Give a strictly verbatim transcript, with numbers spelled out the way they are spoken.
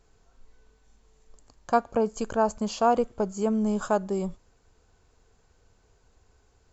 как пройти красный шарик подземные ходы